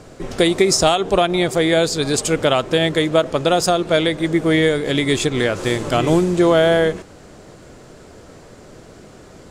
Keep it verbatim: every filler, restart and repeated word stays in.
कई कई साल पुरानी एफ आई आर्स रजिस्टर कराते हैं, कई बार पंद्रह साल पहले की भी कोई एलिगेशन ले आते हैं। कानून जो है